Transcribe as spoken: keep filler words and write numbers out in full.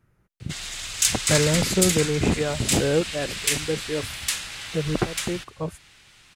Palazzo Venezia served as the embassy of the Republic of